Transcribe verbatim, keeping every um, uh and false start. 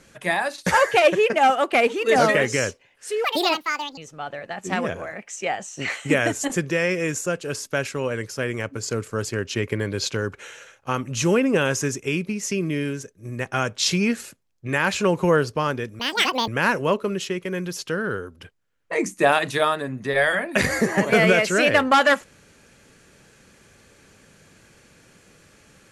Cash? Okay, he knows. Okay, he knows. Okay, good. So you he didn't father his mother. That's how yeah. it works. Yes. Yes. Today is such a special and exciting episode for us here at Shaken and Disturbed. Um, joining us is A B C News uh, Chief National Correspondent Matt, Matt. Matt, welcome to Shaken and Disturbed. Thanks, da- John and Darren. yeah, That's yeah. right. See the mother.